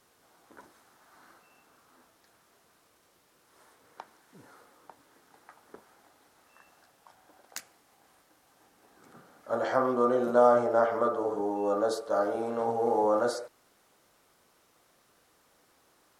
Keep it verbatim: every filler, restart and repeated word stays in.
الحمد لله نحمده ونستعينه ونستغفره